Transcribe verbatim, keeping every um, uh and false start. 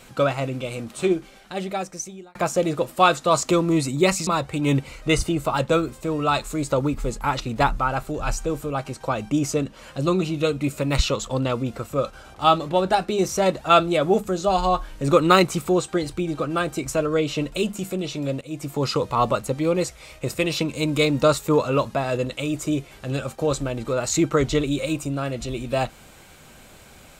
go ahead and get him too. As you guys can see, like I said, he's got five star skill moves. Yes, in my opinion, this FIFA, I don't feel like three star weak foot is actually that bad. I thought I still feel like it's quite decent as long as you don't do finesse shots on their weaker foot. Um, but with that being said, um, yeah, Wilfried Zaha has got ninety-four sprint speed, he's got ninety acceleration, eighty finishing and eighty-four shot power. But to be honest, his finishing in game does feel a lot better than eighty. And then of course, man, he's got that super agility, eighty-nine agility there.